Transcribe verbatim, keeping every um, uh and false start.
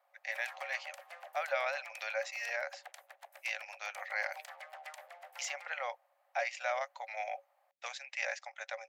en el colegio, hablaba del mundo de las ideas y del mundo de lo real. Y siempre lo aislaba como dos entidades completamente